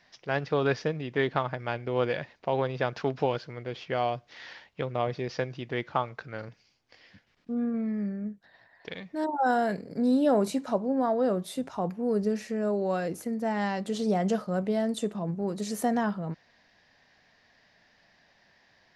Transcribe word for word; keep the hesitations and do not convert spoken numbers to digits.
篮球的身体对抗还蛮多的，包括你想突破什么的，需要用到一些身体对抗，可能嗯，对。那你有去跑步吗？我有去跑步，就是我现在就是沿着河边去跑步，就是塞纳河嘛。